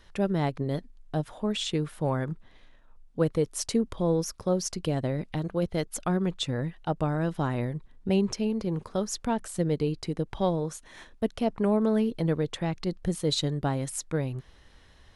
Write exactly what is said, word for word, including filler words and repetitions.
electromagnet of horseshoe form, with its two poles close together and with its armature, a bar of iron, maintained in close proximity to the poles, but kept normally in a retracted position by a spring.